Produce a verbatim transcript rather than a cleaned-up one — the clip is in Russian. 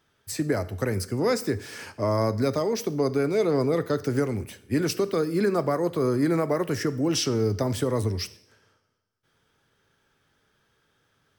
себя от украинской власти для того, чтобы ДНР и ЛНР как-то вернуть. Или что-то, или наоборот, или наоборот еще больше там все разрушить.